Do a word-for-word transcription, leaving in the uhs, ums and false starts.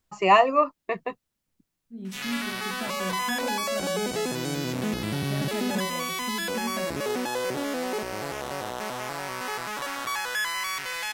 hace algo. Sí, sí, porque está pensado de otra manera. Se hace algo distinto.